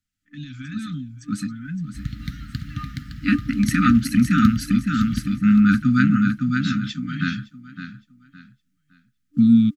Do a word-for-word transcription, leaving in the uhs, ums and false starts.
Ele é velho? Se você... Se você... É, tem, sei lá, uns trinta anos, trinta anos. Não é tão velho, não é tão velho, não. E...